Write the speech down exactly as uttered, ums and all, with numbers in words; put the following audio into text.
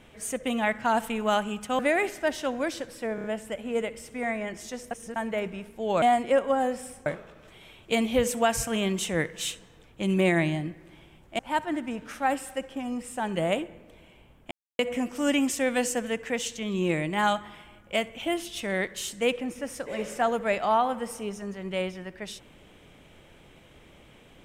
sipping our coffee while he told a very special worship service that he had experienced just the Sunday before. And it was in his Wesleyan church in Marion. It happened to be Christ the King Sunday, and the concluding service of the Christian year. Now, at his church, they consistently celebrate all of the seasons and days of the Christian